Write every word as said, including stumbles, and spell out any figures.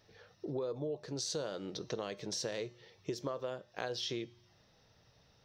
were more concerned than I can say. His mother, as she